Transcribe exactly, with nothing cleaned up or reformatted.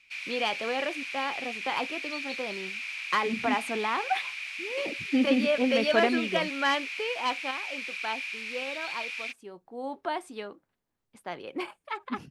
Mira, te voy a recitar, recitar aquí lo tengo enfrente de mí. Alprazolam. Te, lle te llevas amigo. un calmante, ajá, en tu pastillero, ahí por si ocupas, y yo, está bien.